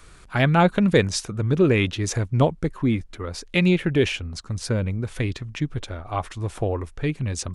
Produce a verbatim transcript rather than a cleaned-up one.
I am now convinced that the Middle Ages have not bequeathed to us any traditions concerning the fate of Jupiter after the fall of paganism.